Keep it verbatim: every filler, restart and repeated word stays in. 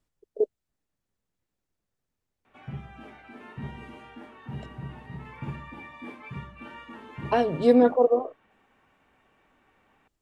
Ah, yo me acuerdo,